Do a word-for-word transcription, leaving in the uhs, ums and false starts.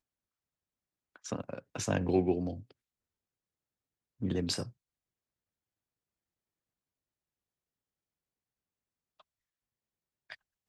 C'est un c'est un gros gourmand. Il aime ça.